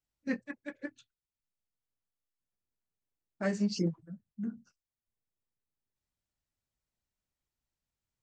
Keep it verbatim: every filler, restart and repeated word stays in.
Faz sentido.